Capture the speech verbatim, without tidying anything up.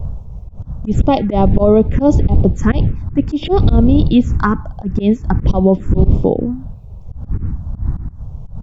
Despite their voracious appetite, the Qichua army is up against a powerful foe.